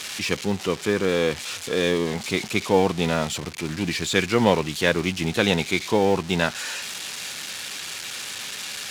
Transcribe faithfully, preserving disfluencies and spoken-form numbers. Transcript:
appunto per, eh, che, che coordina, soprattutto il giudice Sergio Moro, di chiare origini italiane, che coordina